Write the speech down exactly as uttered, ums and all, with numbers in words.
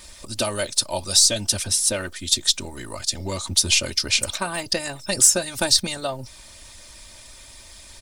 the director of the Centre for Therapeutic Story Writing. Welcome to the show, Tricia. Hi, Dale. Thanks for inviting me along.